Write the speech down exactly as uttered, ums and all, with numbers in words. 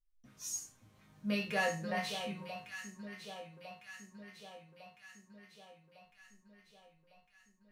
May God bless you. May God bless you. May God bless you. May God bless you. May God bless you. May God bless you.